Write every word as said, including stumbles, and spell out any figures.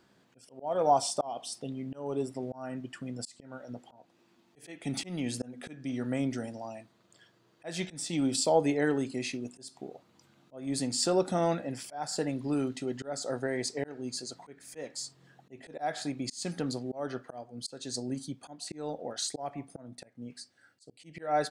If the water loss stops, then you know it is the line between the skimmer and the pump. If it continues, then it could be your main drain line. As you can see, we've solved the air leak issue with this pool. While using silicone and fast-setting glue to address our various air leaks as a quick fix, they could actually be symptoms of larger problems such as a leaky pump seal or sloppy plumbing techniques. So keep your eyes